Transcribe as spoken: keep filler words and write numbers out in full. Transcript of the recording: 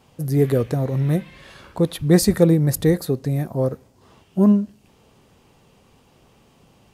दिए गए होते हैं और उनमें कुछ बेसिकली मिस्टेक्स होती हैं और उन